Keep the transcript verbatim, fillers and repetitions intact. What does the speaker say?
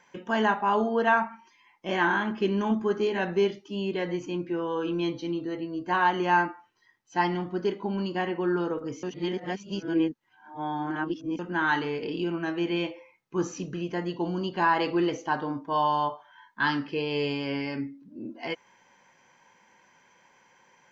E poi la paura era anche non poter avvertire, ad esempio, i miei genitori in Italia, sai, non poter comunicare con loro che se succede una visita in giornale e io non avere possibilità di comunicare, quello è stato un po' anche